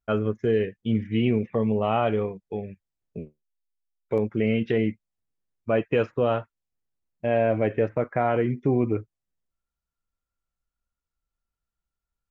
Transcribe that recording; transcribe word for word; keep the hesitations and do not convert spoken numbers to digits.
caso você envie um formulário ou um, um, para um cliente, aí vai ter a sua, é, vai ter a sua cara em tudo.